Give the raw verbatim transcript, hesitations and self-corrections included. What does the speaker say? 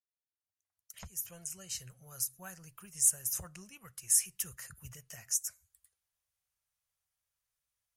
His translation was widely criticized for the liberties he took with the text.